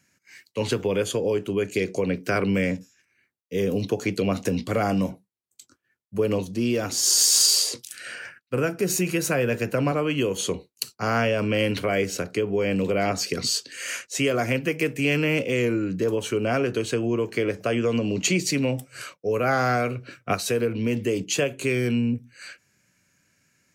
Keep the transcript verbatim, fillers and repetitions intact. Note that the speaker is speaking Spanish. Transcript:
Entonces, por eso hoy tuve que conectarme eh, un poquito más temprano. Buenos días. ¿Verdad que sí, que Zaira, que está maravilloso? Ay, amén, Raiza, qué bueno, gracias. Sí, a la gente que tiene el devocional, estoy seguro que le está ayudando muchísimo. Orar, hacer el midday check-in,